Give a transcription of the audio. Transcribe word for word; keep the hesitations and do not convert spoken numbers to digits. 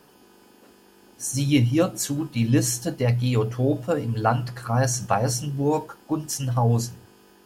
Siehe hierzu die Liste der Geotope im Landkreis Weißenburg-Gunzenhausen.